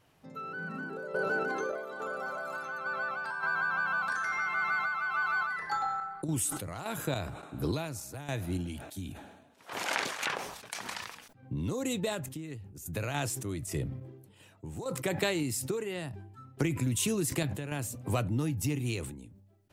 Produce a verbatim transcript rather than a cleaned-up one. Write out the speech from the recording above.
У страха глаза велики. Ну, ребятки, здравствуйте. Вот какая история приключилась как-то раз в одной деревне.